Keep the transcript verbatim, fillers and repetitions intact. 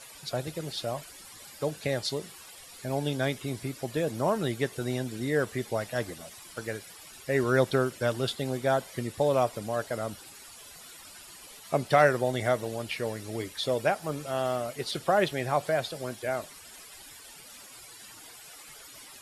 So I think it'll sell. Don't cancel it. And only nineteen people did. Normally you get to the end of the year, people are like, I give up. Forget it. Hey, realtor, that listing we got, can you pull it off the market? I'm I'm tired of only having one showing a week. So that one, uh, it surprised me at how fast it went down.